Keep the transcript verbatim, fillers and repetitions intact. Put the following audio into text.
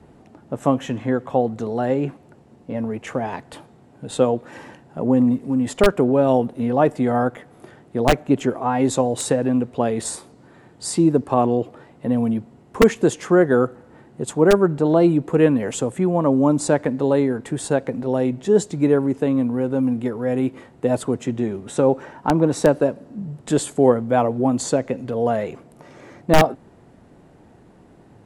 a function here called delay and retract. So uh, when, when you start to weld, you light the arc, you like to get your eyes all set into place, see the puddle, and then when you push this trigger, it's whatever delay you put in there. So if you want a one second delay or a two second delay just to get everything in rhythm and get ready, that's what you do. So I'm going to set that just for about a one second delay. Now,